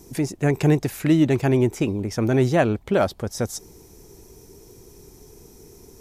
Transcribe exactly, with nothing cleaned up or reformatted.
Den kan inte fly, den kan ingenting. Liksom. Den är hjälplös på ett sätt.